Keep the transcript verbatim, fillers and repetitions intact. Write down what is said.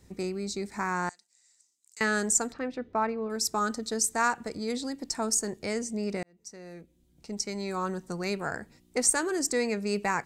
babies you've had. And sometimes your body will respond to just that, but usually Pitocin is needed to continue on with the labor. If someone is doing a V BAC